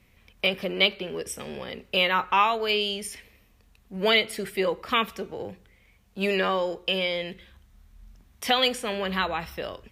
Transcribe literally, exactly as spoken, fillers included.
and connecting with someone. And I always wanted to feel comfortable, you know, in telling someone how I felt.